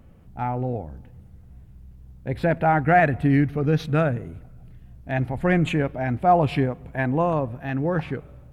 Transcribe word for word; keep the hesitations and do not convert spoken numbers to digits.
our Lord. Accept our gratitude for this day and for friendship and fellowship and love and worship